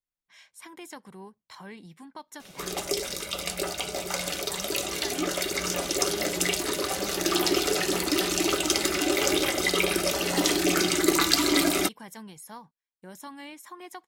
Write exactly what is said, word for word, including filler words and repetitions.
상대적으로 덜 이분법적이다. 이 과정에서 여성을 성애적